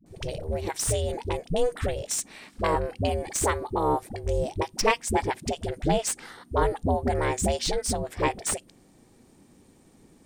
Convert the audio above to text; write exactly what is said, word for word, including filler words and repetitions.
we have seen an increase um, in some of the attacks that have taken place on organizations. So we've had